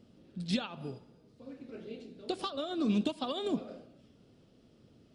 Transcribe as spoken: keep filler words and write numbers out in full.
Diabo. Fala aqui pra gente, então. Tô falando, não tô falando?